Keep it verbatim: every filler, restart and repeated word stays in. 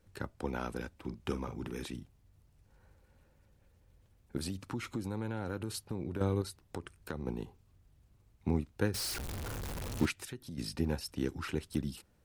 Ka po návratu doma u dveří. Vzít pušku znamená radostnou událost pod kamny. Můj pes, už třetí z dynastie ušlechtilých,